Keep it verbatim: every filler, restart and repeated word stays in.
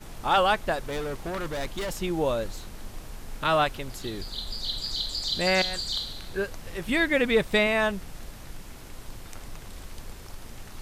I like that Baylor quarterback. Yes, he was. I like him too. Man, if you're going to be a fan